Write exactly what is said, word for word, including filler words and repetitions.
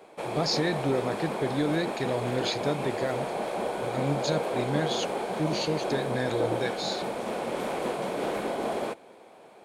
Va ser durant aquest període que la Universitat de Gant organitza primers cursos de neerlandès.